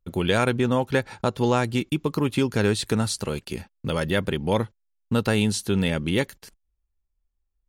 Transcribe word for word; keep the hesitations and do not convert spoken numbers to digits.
окуляры бинокля от влаги и покрутил колесико настройки, наводя прибор на таинственный объект